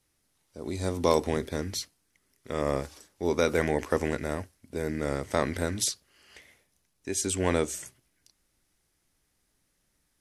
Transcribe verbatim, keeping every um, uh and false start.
that we have ballpoint pens. Uh, well, that they're more prevalent now than uh, fountain pens. This is one of